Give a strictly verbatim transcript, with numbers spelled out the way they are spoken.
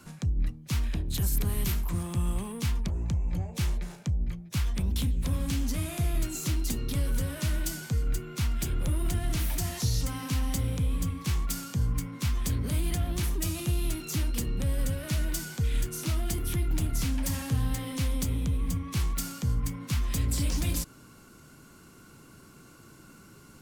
Just let it grow and keep on dancing together over the flashlight. Lay down with me to get better. Slowly trick me tonight. Take me.